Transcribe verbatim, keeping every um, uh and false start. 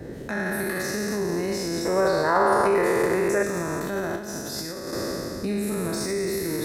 En fixació només es troben naus i caracteritza com a entrada de recepció, informació i distribució.